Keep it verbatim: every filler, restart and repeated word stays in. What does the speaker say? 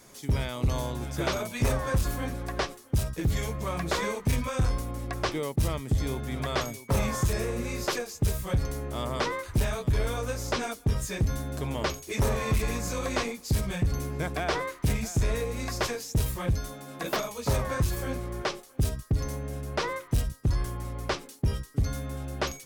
you around all the time. Girl, I'll be your best friend if you promise you'll be mine. Girl, promise you'll be mine. He said he's just a friend. Uh huh. Now, girl, let's not pretend. Come on. Either he is or he ain't your man. He said he's just a friend. If I was your best friend.